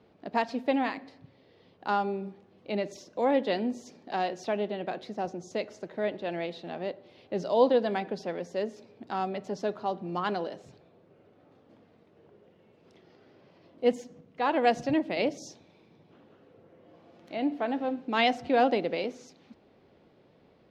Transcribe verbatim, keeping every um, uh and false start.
Apache Fineract, um, in its origins, uh, it started in about two thousand six, the current generation of it, is older than microservices. Um, it's a so-called monolith. It's got a REST interface in front of a MySQL database.